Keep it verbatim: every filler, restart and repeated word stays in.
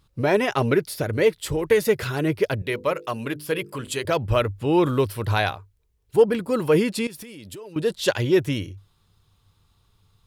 میں نے امرتسر میں ایک چھوٹے سے کھانے کے اڈے پر امرتسری کلچے کا بھرپور لطف اٹھایا۔ وہ بالکل وہی چیز تھی جو مجھے چاہیے تھی۔